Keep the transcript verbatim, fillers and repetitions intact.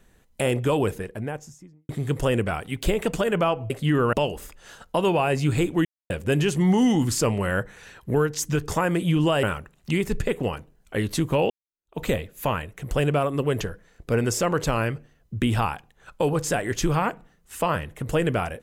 and go with it. And that's the season you can complain about. You can't complain about you're both. Otherwise, you hate where you live. Then just move somewhere where it's the climate you like. You get to pick one. Are you too cold? Okay, fine. Complain about it in the winter. But in the summertime, be hot. Oh, what's that? You're too hot? Fine. Complain about it.